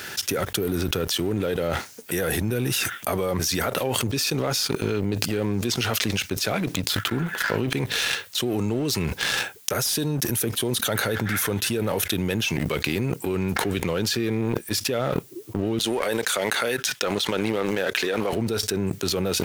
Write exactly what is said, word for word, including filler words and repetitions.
die aktuelle Situation leider eher hinderlich. Aber sie hat auch ein bisschen was äh, mit ihrem wissenschaftlichen Spezialgebiet zu tun, Frau Rübing, Zoonosen. Das sind Infektionskrankheiten, die von Tieren auf den Menschen übergehen. Und Covid neunzehn ist ja wohl so eine Krankheit, da muss man niemandem mehr erklären, warum das denn besonders